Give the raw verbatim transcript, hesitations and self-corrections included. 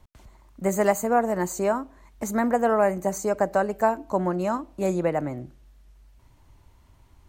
Des de la seva ordenació és membre de l'organització catòlica Comunió i Alliberament.